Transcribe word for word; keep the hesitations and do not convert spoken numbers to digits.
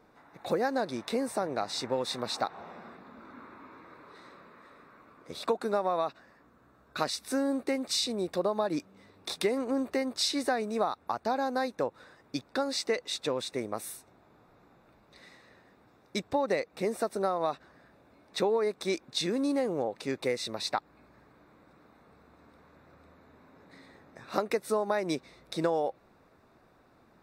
小柳憲さんが死亡しました。被告側は過失運転致死にとどまり、危険運転致死罪には当たらないと一貫して主張しています。一方で検察側は懲役じゅうにねんを求刑しました。判決を前に昨日